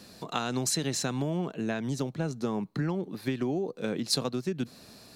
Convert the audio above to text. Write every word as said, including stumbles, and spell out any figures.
a annoncé récemment la mise en place d'un plan vélo. Euh, il sera doté de